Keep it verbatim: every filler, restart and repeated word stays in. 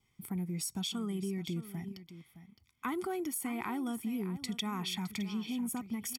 in front of your special lady or dude friend. I'm going to say I love you to Josh after he hangs up next